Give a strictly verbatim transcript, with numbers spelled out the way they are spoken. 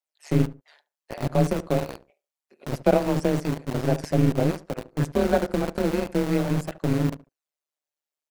Sí, eh, con eso, con, los perros no sé si los gatos sean iguales, pero después de darle comer todo el día, todo el día van a estar comiendo.